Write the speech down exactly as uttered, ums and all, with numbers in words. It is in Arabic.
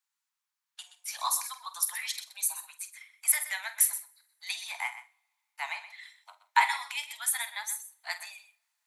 انت اصلا ما تصلحيش تكوني صاحبتي، اذا ده مكسب ليا انا. تمام. طب انا واجهت مثلا نفسي ادي